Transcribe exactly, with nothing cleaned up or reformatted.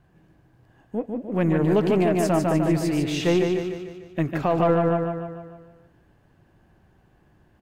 When you're looking at something, you see shape and color.